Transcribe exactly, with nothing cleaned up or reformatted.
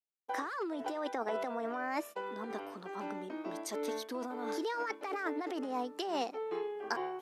皮を剥いておいた方がいいと思います。なんだこの番組めっちゃ適当だな。切り終わったら鍋で焼いて、あ